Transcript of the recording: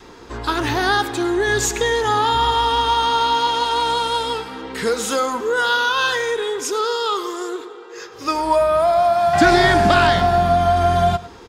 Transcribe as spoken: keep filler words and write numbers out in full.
I'd have to risk it all, 'cause the writing's on the wall. To the Empire!